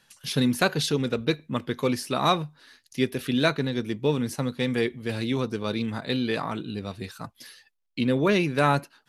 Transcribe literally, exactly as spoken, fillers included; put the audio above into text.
שנמצא כאשר הוא מדבק מרפקו לסלעיו, תהיה תפילה כנגד ליבו ונמצא מקיים והיו הדברים האלה על לבביך. In a way that